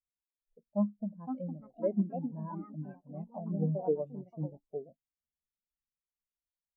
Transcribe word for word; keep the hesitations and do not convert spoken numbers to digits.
De tochter hat in it libben ûntnaam omdat se net om wûn koe mei syn gefoel.